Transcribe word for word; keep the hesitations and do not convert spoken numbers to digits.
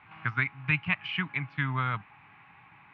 Because they, they can't shoot into uh,